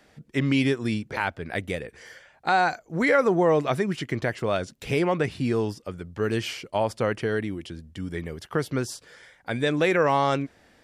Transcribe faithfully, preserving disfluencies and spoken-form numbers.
immediately happen. I get it. Uh, We Are the World, I think we should contextualize, came on the heels of the British All-Star charity, which is Do They Know It's Christmas? And then later on,